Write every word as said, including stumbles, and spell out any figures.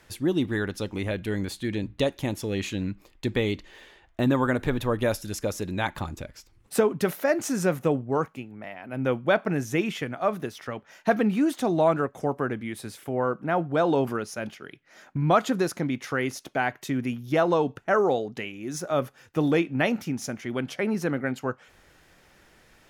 This really reared its ugly head during the student debt cancellation debate. And then we're going to pivot to our guest to discuss it in that context. So defenses of the working man and the weaponization of this trope have been used to launder corporate abuses for now well over a century. Much of this can be traced back to the yellow peril days of the late nineteenth century when Chinese immigrants were